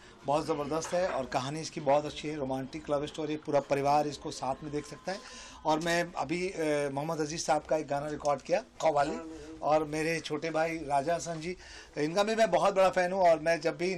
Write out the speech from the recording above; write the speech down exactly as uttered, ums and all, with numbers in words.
बहुत ज़बरदस्त है और कहानी इसकी बहुत अच्छी है, रोमांटिक लव स्टोरी, पूरा परिवार इसको साथ में देख सकता है। और मैं अभी मोहम्मद अजीज़ साहब का एक गाना रिकॉर्ड किया कव्वाली, और मेरे छोटे भाई राजा हसन जी, इनका भी मैं बहुत बड़ा फ़ैन हूँ। और मैं जब भी